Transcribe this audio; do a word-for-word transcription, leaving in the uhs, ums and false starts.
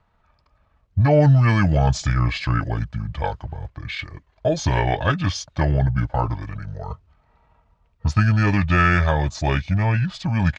No one really wants to hear a straight white dude talk about this shit. Also, I just don't want to be a part of it anymore. I was thinking the other day how it's like, you know, I used to really